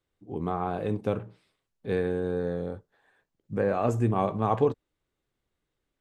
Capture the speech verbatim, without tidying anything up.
ومع انتر، آه، بقى قصدي مع مع بورتو